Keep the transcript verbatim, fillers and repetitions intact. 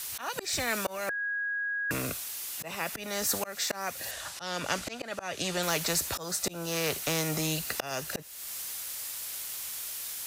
I'll be sharing more the happiness workshop. Um, I'm thinking about even like just posting it in the uh,